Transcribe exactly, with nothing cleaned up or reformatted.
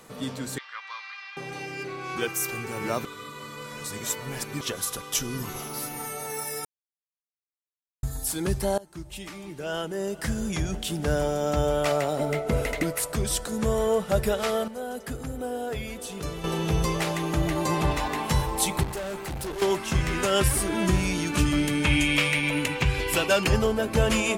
You two think about me. Let's spend our love. This must be just the two of us. 冷たくきらめく雪が美しくも儚く舞い散るチクタクときは過ぎゆき定めの中に